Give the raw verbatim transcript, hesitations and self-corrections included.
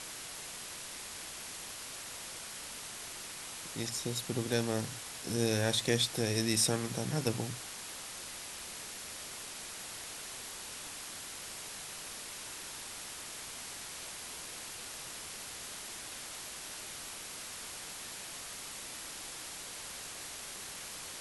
Esse, esse programa, eh, acho que esta edição não está nada bom.